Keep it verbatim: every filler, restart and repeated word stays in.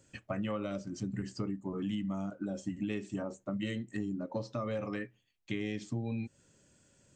españolas, el centro histórico de Lima, las iglesias, también eh, la Costa Verde, que es un